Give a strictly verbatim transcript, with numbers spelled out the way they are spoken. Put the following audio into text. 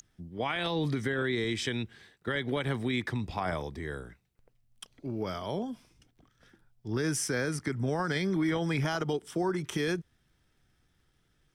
wild variation. Greg, what have we compiled here? Well, Liz says, good morning. We only had about forty kids.